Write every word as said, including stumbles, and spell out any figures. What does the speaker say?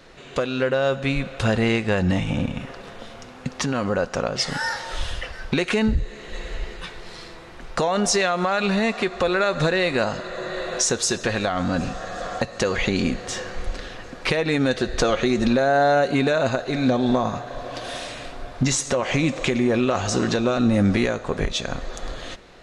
पल्लड़ा भी भरेगा नहीं, इतना बड़ा तराजू। लेकिन कौन से अमाल हैं कि पलड़ा भरेगा? सबसे पहला अमल अत्तौहीद, कलिमत अत्तौहीद, ला इलाहा इल्लल्लाह, जिस तौहीद के लिए अल्लाह अज़्ज़ व जल्ल ने अंबिया को भेजा।